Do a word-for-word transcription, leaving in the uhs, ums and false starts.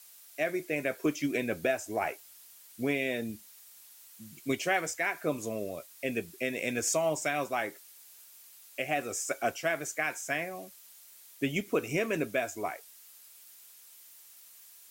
everything that puts you in the best light. When when Travis Scott comes on and the and, and the song sounds like it has a, a Travis Scott sound, then you put him in the best light.